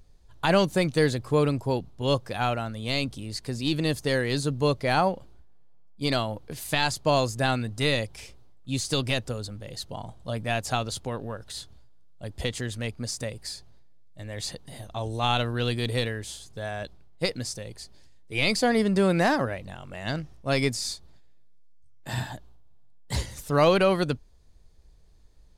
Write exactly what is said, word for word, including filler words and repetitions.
I don't think there's a quote-unquote book out on the Yankees, because even if there is a book out, you know, fastballs down the dick, you still get those in baseball. Like, that's how the sport works. Like, pitchers make mistakes, and there's a lot of really good hitters that hit mistakes. The Yanks aren't even doing that right now, man. Like, it's throw it over the